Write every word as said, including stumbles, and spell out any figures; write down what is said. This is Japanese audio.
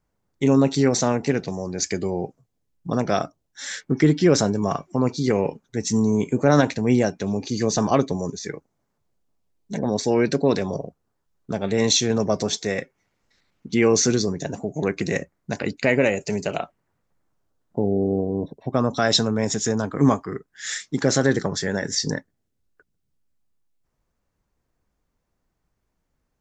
いろんな企業さん受けると思うんですけど、まあなんか、受ける企業さんでまあ、この企業別に受からなくてもいいやって思う企業さんもあると思うんですよ。なんかもうそういうところでも、なんか練習の場として利用するぞみたいな心意気で、なんか一回ぐらいやってみたら、こう、他の会社の面接でなんかうまく活かされるかもしれないですしね。